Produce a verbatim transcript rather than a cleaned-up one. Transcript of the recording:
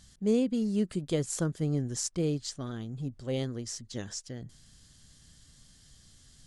Maybe you could get something in the stage line, he blandly suggested.